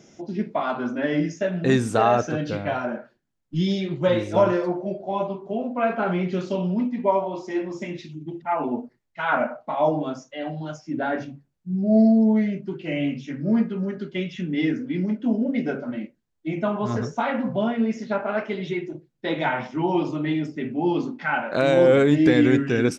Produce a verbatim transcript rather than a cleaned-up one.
conto de fadas, né? Isso é muito Exato, interessante, cara. cara. E, velho, olha, Exato. eu concordo completamente, eu sou muito igual a você no sentido do calor. Cara, Palmas é uma cidade muito quente, muito, muito quente mesmo, e muito úmida também. Então, você Aham. sai do banho e você já tá daquele jeito pegajoso, meio ceboso. Cara, eu É, eu entendo, eu entendo. odeio